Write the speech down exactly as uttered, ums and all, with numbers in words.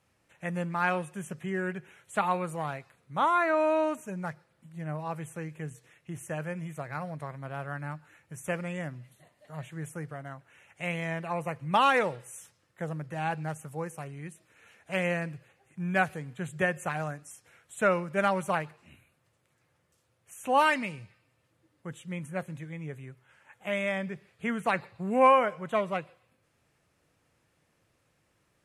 And then Miles disappeared. So I was like, Miles! And like, you know, obviously because he's seven, he's like, I don't want to talk to my dad right now. It's seven a.m. I should be asleep right now. And I was like, Miles! Because I'm a dad and that's the voice I use. And nothing, just dead silence. So then I was like, Slimy, which means nothing to any of you. And he was like, what? Which I was like,